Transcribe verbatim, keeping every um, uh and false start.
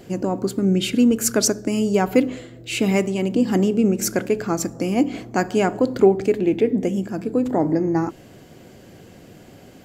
है तो आप उसमें मिश्री मिक्स कर सकते हैं या फिर शहद यानी कि हनी भी मिक्स करके खा सकते हैं, ताकि आपको थ्रोट के रिलेटेड दही खा के कोई प्रॉब्लम ना